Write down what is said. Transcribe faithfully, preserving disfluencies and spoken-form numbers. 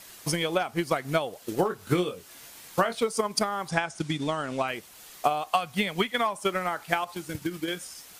in your lap. He's like, no, we're good. Pressure sometimes has to be learned. Like, uh, again, we can all sit on our couches and do this